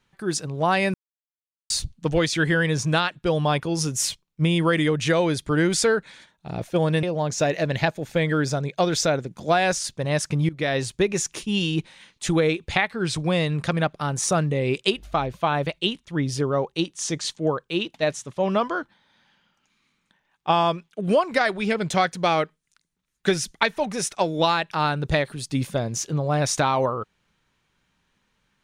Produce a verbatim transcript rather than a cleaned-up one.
Packers and Lions. The voice you're hearing is not Bill Michaels. It's me, Radio Joe, as producer, uh, filling in alongside Evan Heffelfinger is on the other side of the glass. Been asking you guys, biggest key to a Packers win coming up on Sunday. eight five five, eight three zero, eight six four eight. That's the phone number. Um, one guy we haven't talked about, because I focused a lot on the Packers defense in the last hour.